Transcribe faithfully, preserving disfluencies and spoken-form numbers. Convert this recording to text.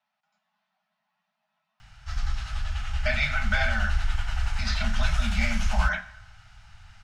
And even better, he's completely game for it.